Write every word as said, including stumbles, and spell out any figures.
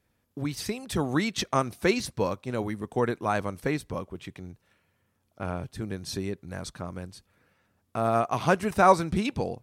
we seem to reach on Facebook. You know, we record it live on Facebook, which you can uh, tune in and see it and ask comments. Uh, one hundred thousand people